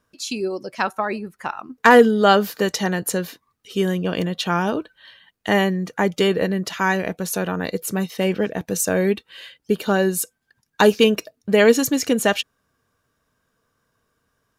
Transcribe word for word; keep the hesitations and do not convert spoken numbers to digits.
you, look how far you've come. I love the tenets of healing your inner child, and I did an entire episode on it. It's my favorite episode because I think there is this misconception